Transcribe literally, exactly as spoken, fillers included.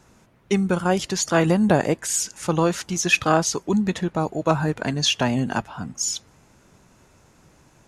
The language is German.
Im Bereich des Dreiländerecks verläuft diese Straße unmittelbar oberhalb eines steilen Abhangs.